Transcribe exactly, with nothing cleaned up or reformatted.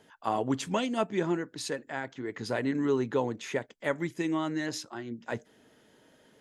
uh, which might not be one hundred percent accurate because I didn't really go and check everything on this. I I